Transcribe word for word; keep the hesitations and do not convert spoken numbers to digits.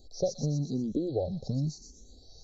Set me in B one, please.